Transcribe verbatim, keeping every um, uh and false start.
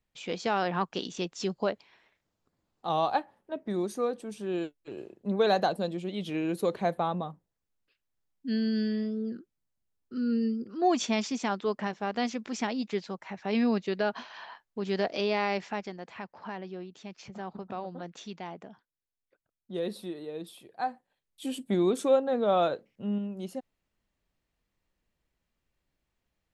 学校，然后给一些机会。哦，哎，那比如说，就是呃你未来打算就是一直做开发吗？嗯嗯，目前是想做开发，但是不想一直做开发，因为我觉得，我觉得 A I 发展的太快了，有一天迟早会把我们替代的。也许，也许，哎，就是比如说那个，嗯，你现